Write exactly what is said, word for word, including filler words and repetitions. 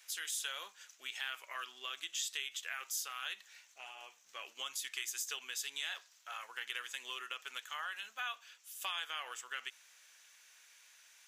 or so. We have our luggage staged outside. Uh, about one suitcase is still missing yet. Uh, we're going to get everything loaded up in the car, and in about five hours we're going to be